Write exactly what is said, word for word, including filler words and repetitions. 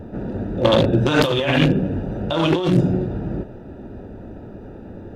الذكر يعني أو الأنثى.